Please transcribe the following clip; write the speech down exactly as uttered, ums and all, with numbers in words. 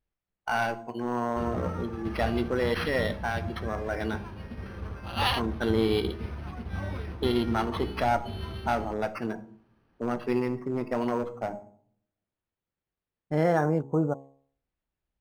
আর কোনো জার্নি করে এসে আর কিছু ভালো লাগে না। এখন খালি এই মানসিক চাপ আর ভালো লাগছে না। তোমার ফ্রিল্যান্সিং এ কেমন অবস্থা? হ্যাঁ, আমি খুবই